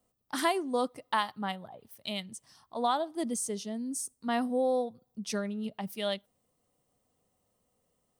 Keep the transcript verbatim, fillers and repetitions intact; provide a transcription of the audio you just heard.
I look at my life and a lot of the decisions, my whole journey, I feel like